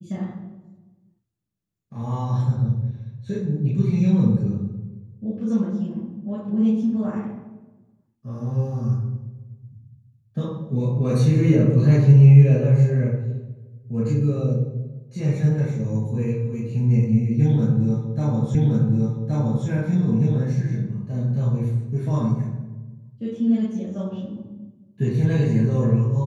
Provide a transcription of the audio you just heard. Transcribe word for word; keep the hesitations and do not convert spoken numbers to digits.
一下。啊，所以你不听英文歌我不怎么听，我我有点听不来。啊？但我我其实也不太听音乐，但是我这个健身的时候会会听点音乐，英文歌，但我虽然听不懂英文是什么，但但会会放一下，就听那个节奏是吗？对，听那个节奏，然后。